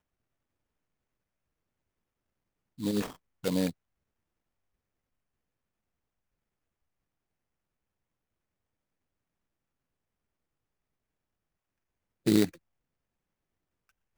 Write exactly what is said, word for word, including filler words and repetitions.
ماشي. تمام. ايه.